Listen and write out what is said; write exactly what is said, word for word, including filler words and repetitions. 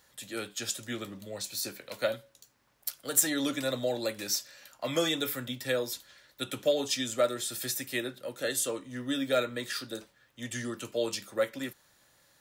to, uh, just to be a little bit more specific, okay? Let's say you're looking at a model like this, a million different details. The topology is rather sophisticated, okay? So you really got to make sure that you do your topology correctly.